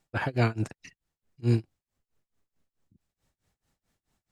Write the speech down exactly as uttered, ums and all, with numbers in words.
حاجة عندك. مم.